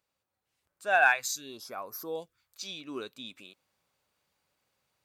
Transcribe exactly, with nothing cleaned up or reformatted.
再来是小说记录的地平。